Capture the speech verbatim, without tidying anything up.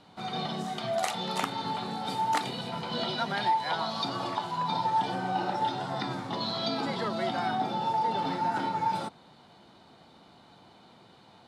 那买哪个呀？这就是微单，这就是微单。